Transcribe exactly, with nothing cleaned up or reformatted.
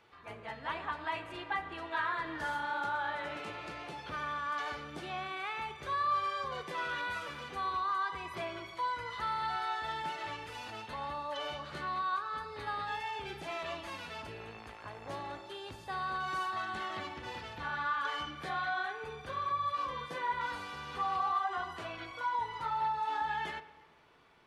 人人禮行勵志，不掉眼淚。行夜高崗，我哋乘風去，無限旅程，團結和結隊，行盡高牆，破浪乘風去。